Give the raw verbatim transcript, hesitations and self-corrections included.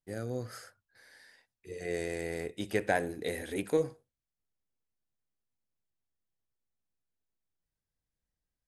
Ya vos. Eh, ¿y qué tal? ¿Es rico?